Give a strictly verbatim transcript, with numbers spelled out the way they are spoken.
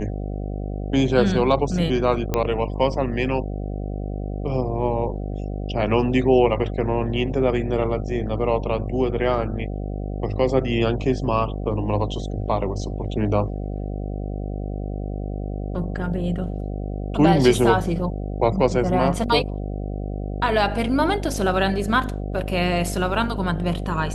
Quindi, cioè, se ho Mm, la mi- possibilità di trovare qualcosa, almeno, eh, cioè, non dico ora perché non ho niente da vendere all'azienda, però tra due o tre anni, qualcosa di anche smart, non me la faccio scappare questa opportunità. Ho capito. Tu Vabbè, ci invece sta, sì, sono qualcosa è smart? differenze. No, io- allora, per il momento sto lavorando in smart perché sto lavorando come advertiser.